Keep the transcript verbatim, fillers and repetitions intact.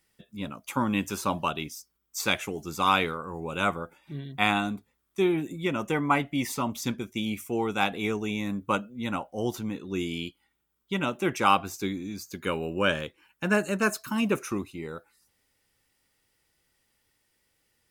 you know, turn into somebody's sexual desire or whatever. Mm. And there, you know, there might be some sympathy for that alien, but, you know, ultimately, you know, their job is to, is to go away. And that, and that's kind of true here.